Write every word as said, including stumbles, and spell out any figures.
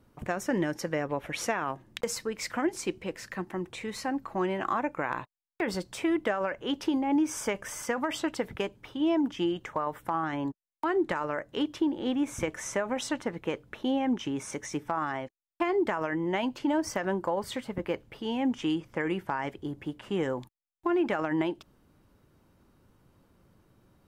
Thousand notes available for sale. This week's currency picks come from Tucson Coin and Autograph. There's a two dollar eighteen ninety-six silver certificate P M G twelve fine. one dollar eighteen eighty-six silver certificate P M G sixty-five. ten dollar nineteen oh seven gold certificate P M G thirty-five E P Q. twenty dollar nineteen